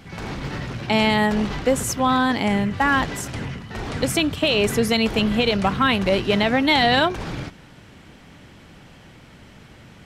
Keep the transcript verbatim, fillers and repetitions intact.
And this one and that. Just in case there's anything hidden behind it. You never know.